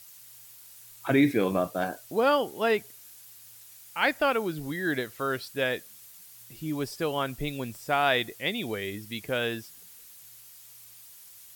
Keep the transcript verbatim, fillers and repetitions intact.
How do you feel about that? Well, like, I thought it was weird at first that he was still on Penguin's side anyways, because